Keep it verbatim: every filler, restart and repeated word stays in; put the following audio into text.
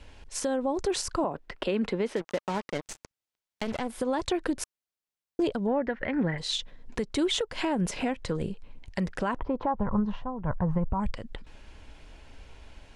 Sir Walter Scott came to visit the artist, and as the latter could say a word of English, the two shook hands heartily and clapped each other on the shoulder as they parted.